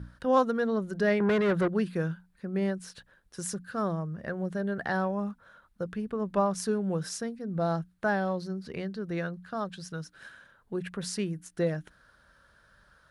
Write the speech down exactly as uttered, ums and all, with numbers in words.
Toward the middle of the day, many of the weaker commenced to succumb, and within an hour, the people of Barsoom were sinking by thousands into the unconsciousness which precedes death.